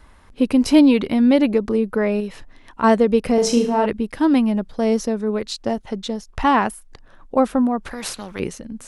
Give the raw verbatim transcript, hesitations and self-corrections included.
He continued immitigably grave, either because he thought it becoming in a place over which death had just passed, or for more personal reasons.